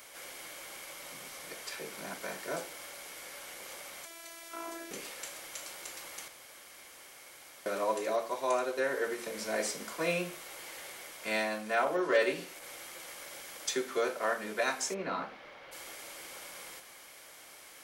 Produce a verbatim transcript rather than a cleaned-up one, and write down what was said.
Tighten that back up. Got all the alcohol out of there, everything's nice and clean. And now we're ready to put our new vaccine on.